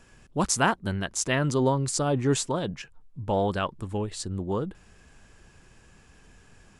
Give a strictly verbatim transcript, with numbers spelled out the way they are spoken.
"What's that, then, that stands alongside your sledge?" bawled out the voice in the wood.